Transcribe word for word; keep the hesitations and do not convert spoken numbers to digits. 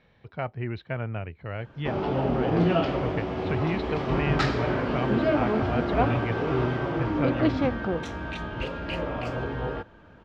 The cop, he was kind of nutty, correct? Yeah. Right. Yeah. Okay. So he used to win when I found his parking lots, go and get food and tell you.